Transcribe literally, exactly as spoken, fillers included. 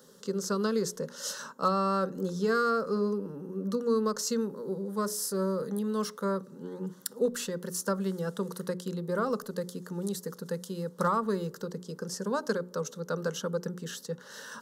националисты. Я думаю, Максим, у вас немножко общее представление о том, кто такие либералы, кто такие коммунисты, кто такие правые, кто такие консерваторы, потому что вы там дальше об этом пишете.